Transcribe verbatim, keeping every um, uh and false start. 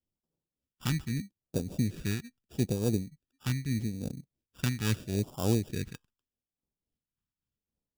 韩平本姓石，是德陵、安定郡人，三国时曹魏学者。